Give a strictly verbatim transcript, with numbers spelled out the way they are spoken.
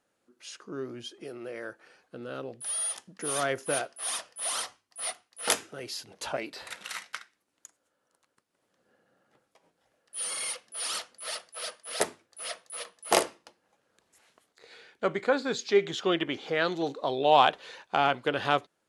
screws in there, and that'll drive that nice and tight. Now, because this jig is going to be handled a lot, uh, I'm going to have